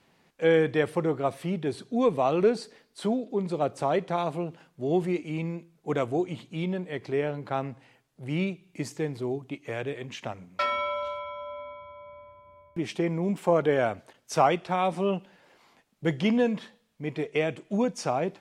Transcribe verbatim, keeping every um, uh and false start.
äh, der Fotografie des Urwaldes zu unserer Zeittafel, wo wir ihn oder wo ich Ihnen erklären kann, wie ist denn so die Erde entstanden. Wir stehen nun vor der Zeittafel, beginnend mit der Erdurzeit